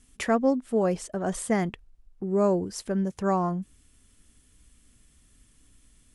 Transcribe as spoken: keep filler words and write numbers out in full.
troubled voice of assent rose from the throng.